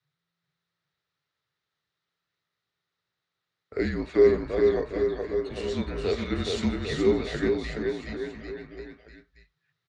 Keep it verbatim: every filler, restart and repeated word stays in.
أيوه فعلًا معاك حق فعلًا، خصوصًا إن أفلام السوق دي بقى والحاجات والحاجات دي